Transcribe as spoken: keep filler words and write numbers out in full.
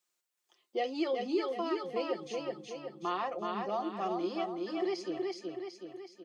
Hja hiel hiel faak wereldstjoertjes, mar oan dan ta nea in grisling.